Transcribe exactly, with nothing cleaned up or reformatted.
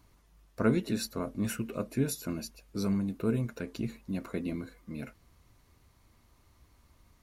Правительства несут ответственность за мониторинг таких необходимых мер.